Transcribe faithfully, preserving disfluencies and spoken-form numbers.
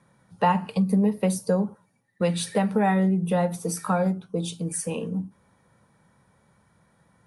back into Mephisto, which temporarily drives the Scarlet Witch insane.